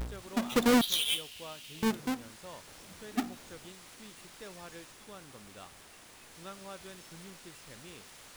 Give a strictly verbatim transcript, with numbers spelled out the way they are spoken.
적극적으로 아파트 기업과 개인을 보면서 최대 목적인 수익 극대화를 추구하는 겁니다. 중앙화된 금융 시스템이